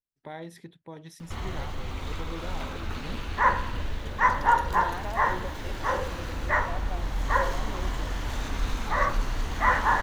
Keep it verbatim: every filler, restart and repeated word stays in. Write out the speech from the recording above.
Pais que tu pode se inspirar no decorrer da aula, entendeu? Maravilha, perfeito.